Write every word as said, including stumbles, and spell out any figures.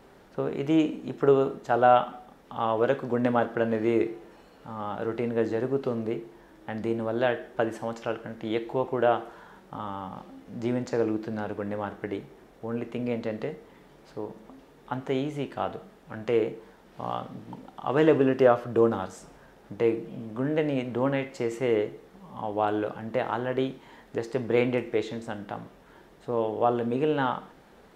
So ఇది ఇప్పుడు చాలా వరకు గుండె మార్పిడి అనేది రొటీన్గా జరుగుతుంది. అండ్ దీనివల్ల పది సంవత్సరాల కంటే ఎక్కువ కూడా జీవించగలుగుతున్నారు గుండె మార్పిడి. ఓన్లీ థింగ్ ఏంటంటే సో అంత ఈజీ కాదు. అంటే అవైలబిలిటీ ఆఫ్ డోనార్స్, అంటే గుండెని డొనేట్ చేసే వాళ్ళు, అంటే already just brain dead patients అంటాం. సో వాళ్ళు మిగిలిన